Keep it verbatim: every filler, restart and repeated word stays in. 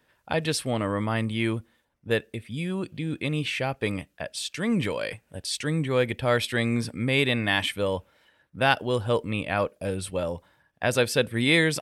I just want to remind you that if you do any shopping at Stringjoy, that's Stringjoy guitar strings made in Nashville, that will help me out as well. As I've said for years,